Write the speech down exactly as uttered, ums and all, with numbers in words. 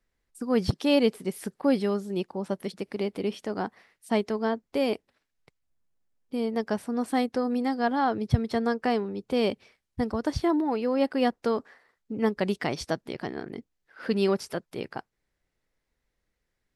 すごい時系列ですっごい上手に考察してくれてる人が、サイトがあって、で、なんかそのサイトを見ながら、めちゃめちゃ何回も見て、なんか私はもうようやくやっと、なんか理解したっていう感じなのね。腑に落ちたっていうか。